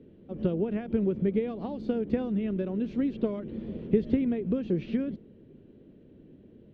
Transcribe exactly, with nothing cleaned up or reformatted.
Uh, what happened with Miguel, also telling him that on this restart, his teammate Buescher should